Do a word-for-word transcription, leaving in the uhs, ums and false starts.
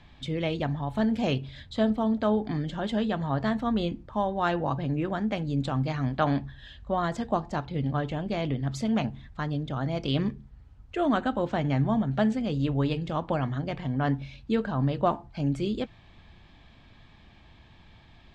處理任何分歧，雙方都唔採取任何單方面破壞和平與穩定現狀嘅行動。佢話七國集團外長嘅聯合聲明反映咗呢一點。中國外交部發言人汪文斌星期二回應咗布林肯嘅評論，要求美國停止一